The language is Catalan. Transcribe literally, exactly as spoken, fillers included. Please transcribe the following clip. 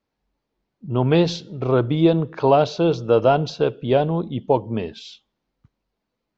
Només rebien classes de dansa, piano i poc més.